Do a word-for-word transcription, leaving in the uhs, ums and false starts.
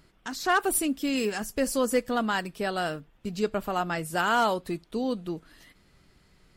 Achava, assim, que as pessoas reclamarem que ela pedia para falar mais alto e tudo,